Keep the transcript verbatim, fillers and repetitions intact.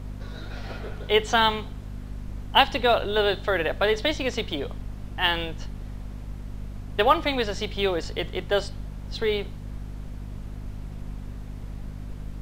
It's um, I have to go a little bit further there, but it's basically a C P U, and the one thing with a C P U is it it does three